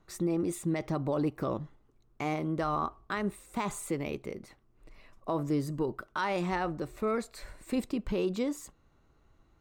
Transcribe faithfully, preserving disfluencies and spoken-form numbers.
His name is Metabolical. And uh, I'm fascinated of this book. I have the first fifty pages